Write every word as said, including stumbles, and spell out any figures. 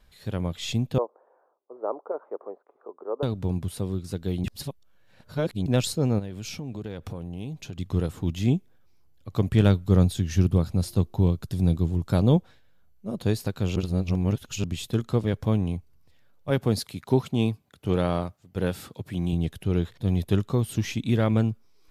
chramach Shinto, o zamkach, japońskich ogrodach, bambusowych zagajnictwach, hikinaczce na najwyższą górę Japonii, czyli górę Fuji, o kąpielach w gorących źródłach na stoku aktywnego wulkanu. No to jest taka rzecz, że może być tylko w Japonii. O japońskiej kuchni, która wbrew opinii niektórych to nie tylko sushi i ramen,